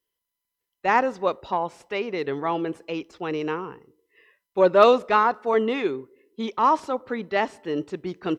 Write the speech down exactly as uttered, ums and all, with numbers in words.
That is what Paul stated in Romans eight twenty-nine. For those God foreknew, he also predestined to be conformed